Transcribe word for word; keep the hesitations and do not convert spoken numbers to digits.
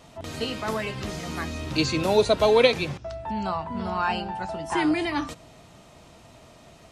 Sí, Power X es lo máximo. ¿Y si no usa Power X? No, no hay resultados. Sí, miren.